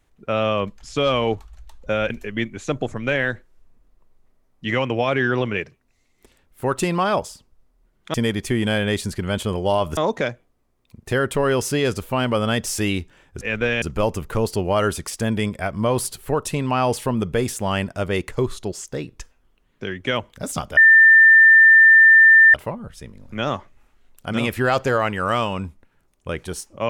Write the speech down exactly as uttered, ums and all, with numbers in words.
Um, so, uh, I mean, it's simple from there. You go in the water, you're eliminated. fourteen miles. nineteen eighty-two United Nations Convention of the Law of the... Oh, okay. Territorial sea, as defined by the Ninth Sea, is and then, a belt of coastal waters extending at most fourteen miles from the baseline of a coastal state. There you go. That's not that, that far, seemingly. No. I no. mean, if you're out there on your own, like just... Oh.